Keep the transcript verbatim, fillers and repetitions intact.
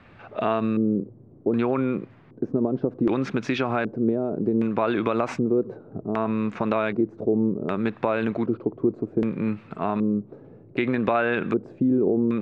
Ähm, Union ist eine Mannschaft, die uns mit Sicherheit mehr den Ball überlassen wird. Ähm, von daher geht es darum, mit Ball eine gute Struktur zu finden. Ähm, gegen den Ball wird es viel um